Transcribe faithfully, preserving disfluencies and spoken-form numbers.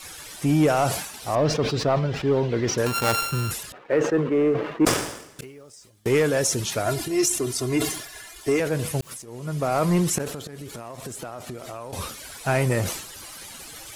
die ja aus der Zusammenführung der Gesellschaften S M G, E O S und B L S entstanden ist und somit deren Funktionen wahrnimmt. Selbstverständlich braucht es dafür auch eine